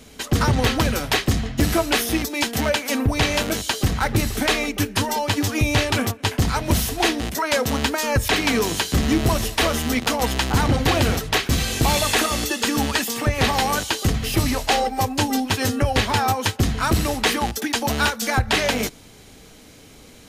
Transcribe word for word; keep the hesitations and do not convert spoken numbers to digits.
I'm a winner. You come to see me play and win. I get paid to draw you in. I'm a smooth player with mad skills. You must trust me cause I'm a winner. All I've come to do is play hard, show you all my moves and know-hows. I'm no joke, people, I've got game.